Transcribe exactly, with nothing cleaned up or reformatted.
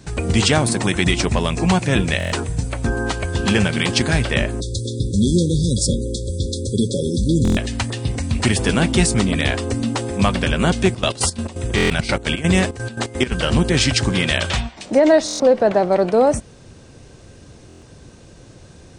Didžiausią klaipėdiečio palankumą pelnė Lina Grinčikaitė, Nijolė Hansen, Rita Ilgūnė, Kristina Kesmininė, Magdalena Piklaps, Ina Šakalienė ir Danutė Žičkuvienė. Dienas Klaipėda vardus